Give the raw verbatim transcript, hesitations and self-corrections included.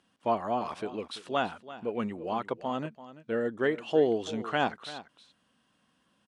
Far off it looks flat, but when you walk upon it, there are great holes and cracks.